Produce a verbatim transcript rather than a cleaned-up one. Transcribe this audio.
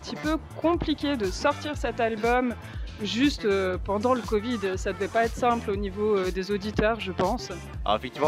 Un petit peu compliqué de sortir cet album juste euh, pendant le Covid. Ça devait pas être simple au niveau euh, des auditeurs, je pense. Alors effectivement,